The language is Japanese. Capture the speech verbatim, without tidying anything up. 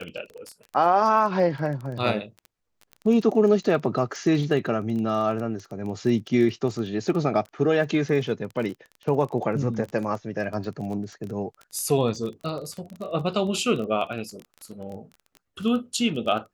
みたいなところですね。ああ、はいはいはいはい。はい。そういうところの人はやっぱ学生時代からみんなあれなんですかね、もう水球一筋で、それこそなんかプロ野球選手だとやっぱり小学校からずっとやってますみたいな感じだと思うんですけど。そうなんですよ。あ、そこが、あ、また面白いのが、あれですよ、その、プロチームがあっ